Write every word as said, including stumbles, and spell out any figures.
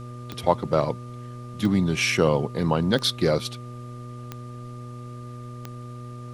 to talk about doing this show. And my next guest